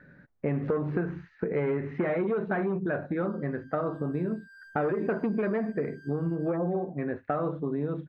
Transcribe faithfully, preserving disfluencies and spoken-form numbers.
Entonces, eh, si a ellos hay inflación en Estados Unidos, ahorita simplemente un huevo en Estados Unidos